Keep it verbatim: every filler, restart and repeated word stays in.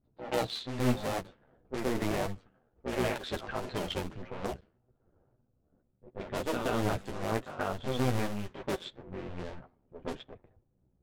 Let's use that with the, um, with the axis patterns on control. It goes down left and right, now zoom in, you twist the, uh, the joystick.